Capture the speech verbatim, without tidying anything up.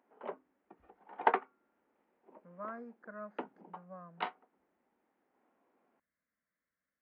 вайкрафт два